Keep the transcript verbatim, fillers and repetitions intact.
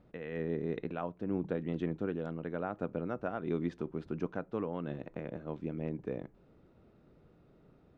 e, e l'ha ottenuta, i miei genitori gliel'hanno regalata per Natale, io ho visto questo giocattolone e ovviamente